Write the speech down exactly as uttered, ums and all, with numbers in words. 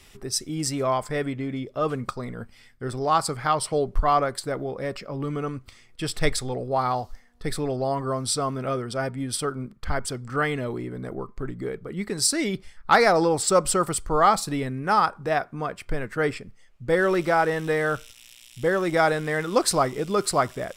This Easy Off heavy duty oven cleaner. There's lots of household products that will etch aluminum. It just takes a little while. It takes a little longer on some than others. I've used certain types of Drano even that work pretty good. But you can see I got a little subsurface porosity and not that much penetration. Barely got in there. Barely got in there, and it looks like it looks like that.